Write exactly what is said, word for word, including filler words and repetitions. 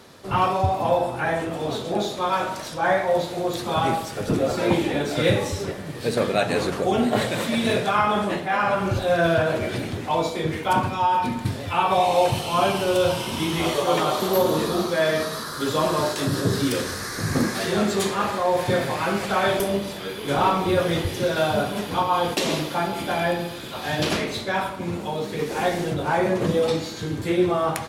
Aber auch einen aus Ostbad, zwei aus Ostbad, das sehe ich erst jetzt. Und viele Damen und Herren äh, aus dem Stadtrat, aber auch Freunde, die sich für Natur und Umwelt besonders interessieren. Nun zum Ablauf der Veranstaltung. Wir haben hier mit äh, Harald von Kannstein einen Experten aus den eigenen Reihen, der uns zum Thema